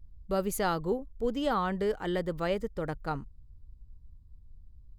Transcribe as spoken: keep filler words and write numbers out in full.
பவிசாகு புதிய ஆண்டு அல்லது வயது தொடக்கம்.